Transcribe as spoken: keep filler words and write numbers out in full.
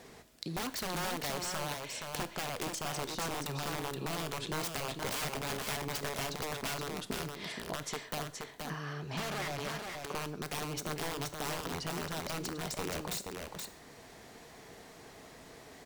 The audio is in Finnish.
Jakson jälkeissä kikkaile itseäsi Fantasy Harmonin laulutuslistalle, kun aikavuonna käynnistetään suurvaltuus, niin oot sitten hereillä, kun mä käynnistän kolmatta alkuun sen osalta ensimmäistä joukossa.